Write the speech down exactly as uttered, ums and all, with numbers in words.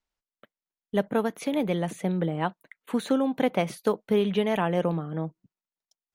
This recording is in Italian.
L'approvazione dell'assemblea fu solo un pretesto per il generale romano.